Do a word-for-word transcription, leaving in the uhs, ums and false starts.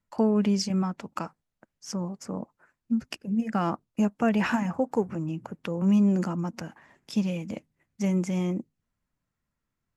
郡島とか、そうそう。海が、やっぱり、はい、北部に行くと海がまた綺麗で、全然